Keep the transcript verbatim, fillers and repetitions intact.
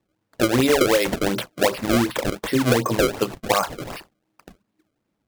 The rear arrangement was used on two locomotive platforms.